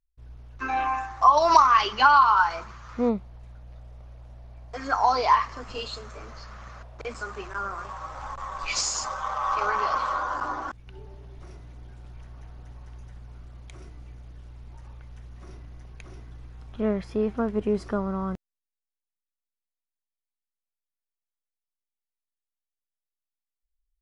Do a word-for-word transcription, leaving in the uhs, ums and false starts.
Oh my god. Hmm. This is all the application things. Did something, another one. Yes. Okay, we're good. Here, see if my video's going on.